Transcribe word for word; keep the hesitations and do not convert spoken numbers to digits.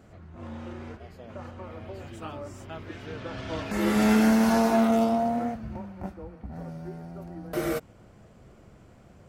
Sounds happy to